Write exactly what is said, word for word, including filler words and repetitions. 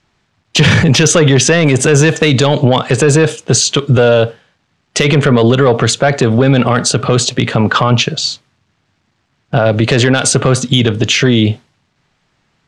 just like you're saying, it's as if they don't want, it's as if the, st- the taken from a literal perspective, women aren't supposed to become conscious uh, because you're not supposed to eat of the tree